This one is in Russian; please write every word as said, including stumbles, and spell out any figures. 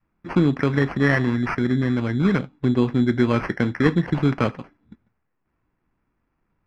Чтобы управлять реалиями современного мира, мы должны добиваться конкретных результатов.